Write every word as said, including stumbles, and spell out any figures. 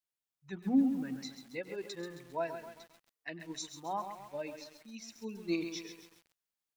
The movement never turned violent and was marked by its peaceful nature.